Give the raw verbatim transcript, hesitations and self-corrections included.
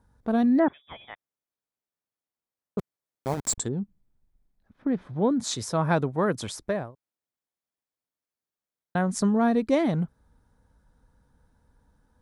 but I never wants to. For if once she saw how the words are spelled, pronounce them right again.